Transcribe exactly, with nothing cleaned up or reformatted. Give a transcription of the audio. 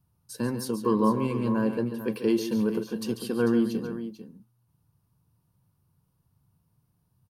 sense of belonging and identification with a particular region.